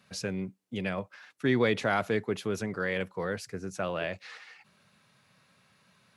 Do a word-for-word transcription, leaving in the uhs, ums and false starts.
and, you know, freeway traffic, which wasn't great, of course, because it's L A.